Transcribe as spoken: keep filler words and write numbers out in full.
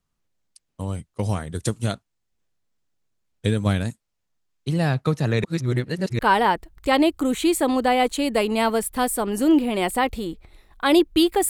Rồi, câu hỏi được chấp nhận. Đấy là mày đấy. Ý là câu trả lời काळात त्याने कृषी समुदायाची दैन्यावस्था समजून घेण्यासाठी आणि पीक